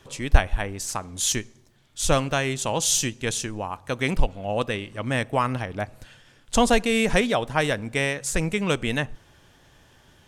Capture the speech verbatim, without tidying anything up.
主題係神說，上帝所說嘅說話究竟同我哋有咩關係呢？創世記喺猶太人嘅聖經裏邊呢，